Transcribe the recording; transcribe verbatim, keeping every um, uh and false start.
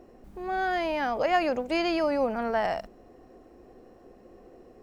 ไม่อ่ะก็อยากอยู่ทุกที่ที่อยู่อยู่นั่นแหละ